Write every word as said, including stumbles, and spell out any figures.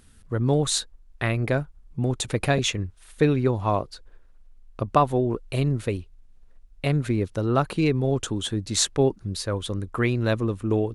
remorse, anger, mortification fill your heart. Above all, envy. Envy of the lucky immortals who disport themselves on the green level of Lord.